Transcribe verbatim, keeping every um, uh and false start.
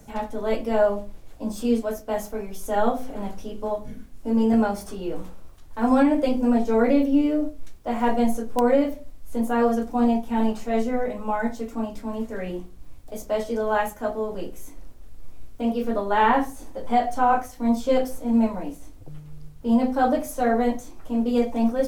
You have to let go and choose what's best for yourself and the people who mean the most to you. I wanted to thank the majority of you that have been supportive since I was appointed county treasurer in March of twenty twenty-three, especially the last couple of weeks. Thank you for the laughs, the pep talks, friendships, and memories. Being a public servant can be a thankless